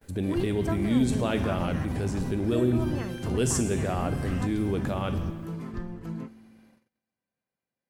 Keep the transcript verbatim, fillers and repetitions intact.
He's been able to be used by God because he's been willing to listen to God and do what God